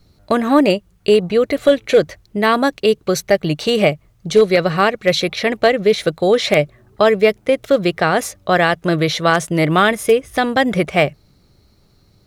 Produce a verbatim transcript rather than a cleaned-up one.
उन्होंने 'a beautiful truth' नामक एक पुस्तक लिखी है, जो व्यवहार प्रशिक्षण पर विश्वकोश है और व्यक्तित्व विकास और आत्मविश्वास निर्माण से संबंधित है।